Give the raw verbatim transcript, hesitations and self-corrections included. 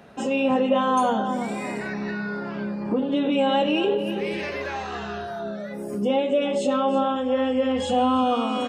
Shri Haridas Kunj Bihari Jai Jai Shyama Jai Jai Shyam.